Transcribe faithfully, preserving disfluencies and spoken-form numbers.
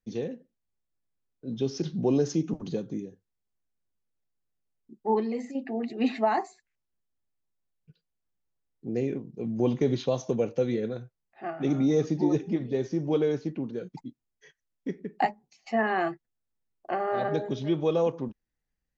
चीज है जो सिर्फ बोलने से ही टूट जाती है? बोलने से ही टूट विश्वास? नहीं, बोल के विश्वास तो बढ़ता भी है ना। हाँ, लेकिन ये ऐसी चीज है कि जैसी बोले वैसी टूट जाती है। अच्छा। आपने कुछ भी बोला और टूट